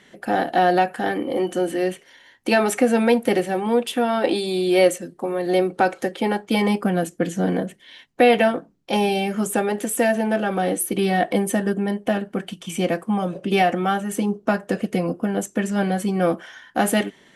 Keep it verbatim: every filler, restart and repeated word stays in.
Ca- a Lacan. Entonces, digamos que eso me interesa mucho y eso, como el impacto que uno tiene con las personas. Pero eh, justamente estoy haciendo la maestría en salud mental porque quisiera como ampliar más ese impacto que tengo con las personas y no hacer